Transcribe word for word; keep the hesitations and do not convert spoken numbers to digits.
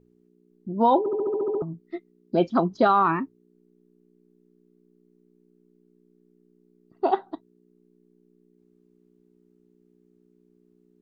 Vốn mẹ chồng cho hả?